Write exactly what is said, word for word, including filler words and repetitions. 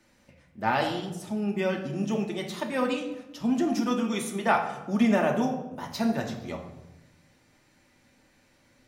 나이, 성별, 인종 등의 차별이 점점 줄어들고 있습니다. 우리나라도 마찬가지고요.